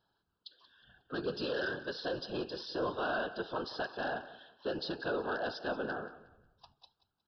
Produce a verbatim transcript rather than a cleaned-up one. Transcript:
Brigadier Vicente da Silva de Fonseca then took over as governor.